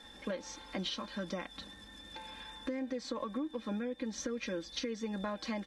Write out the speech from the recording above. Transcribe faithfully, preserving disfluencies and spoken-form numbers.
place and shot her dead. Then they saw a group of American soldiers chasing about ten